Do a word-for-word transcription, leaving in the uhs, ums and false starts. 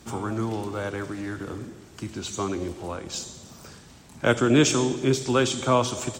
for renewal of that every year to keep this funding in place. After initial installation costs of